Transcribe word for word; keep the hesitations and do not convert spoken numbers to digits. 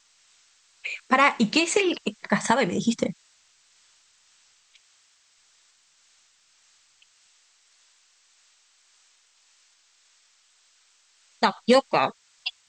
Para, ¿y qué es el casado? Me dijiste. Tapioca.